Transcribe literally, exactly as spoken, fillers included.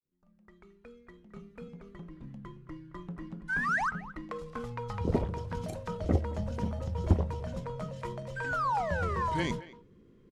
Pink.